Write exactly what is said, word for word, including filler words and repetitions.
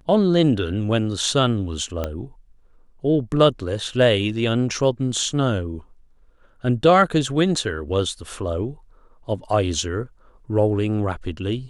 On Linden, when the sun was low, all bloodless lay the untrodden snow, and dark as winter was the flow of Iser rolling rapidly